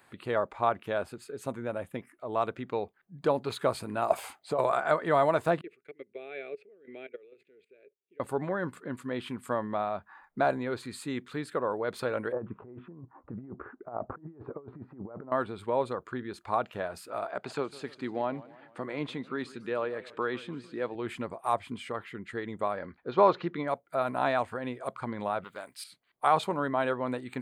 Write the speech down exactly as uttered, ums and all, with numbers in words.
B K R podcast. It's, it's something that I think a lot of people don't discuss enough. So, I, you know, I want to thank you for coming by. I also want to remind our listeners that, you know, for more inf- information from uh, Matt and the O C C, please go to our website under education to view uh, previous O C C webinars as well as our previous podcasts. Uh, episode sixty-one, From Ancient Greece to Daily Expirations, the Evolution of Option Structure and Trading Volume, as well as keeping up uh, an eye out for any upcoming live events. I also want to remind everyone that you can